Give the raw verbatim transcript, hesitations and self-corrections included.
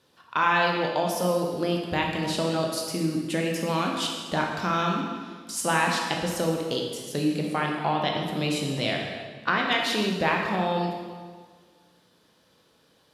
I will also link back in the show notes to journey to launch dot com slash episode eight. So you can find all that information there. I'm actually back home